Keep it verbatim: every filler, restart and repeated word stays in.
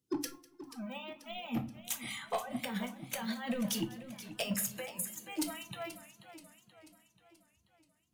और कहानी कहाँ रुकी? एक्सपेक्ट